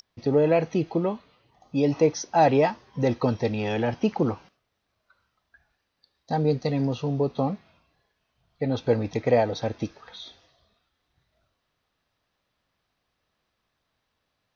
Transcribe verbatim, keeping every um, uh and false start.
el título del artículo y el text area del contenido del artículo. También tenemos un botón que nos permite crear los artículos.